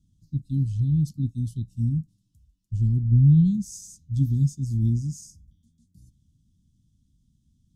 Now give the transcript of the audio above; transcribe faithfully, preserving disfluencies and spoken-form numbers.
porque eu já expliquei isso aqui já algumas diversas vezes.